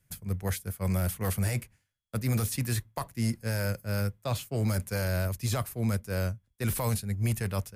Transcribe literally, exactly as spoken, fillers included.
van de borsten van uh, Floor van Heek. Dat iemand dat ziet, dus ik pak die uh, uh, tas vol met, uh, of die zak vol met uh, telefoons en ik mieter dat